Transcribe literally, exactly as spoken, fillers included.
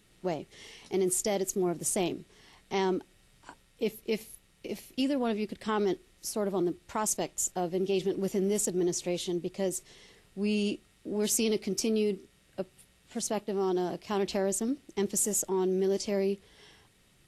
way, and instead it's more of the same. Um, if, if, if either one of you could comment sort of on the prospects of engagement within this administration, because we, we're seeing a continued uh, perspective on uh, counterterrorism, emphasis on military